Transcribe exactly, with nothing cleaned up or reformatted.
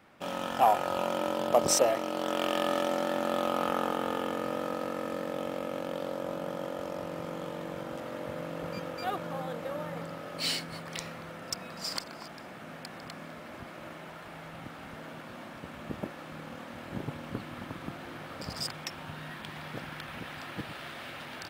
Oh, about to say. No, Colin, go away.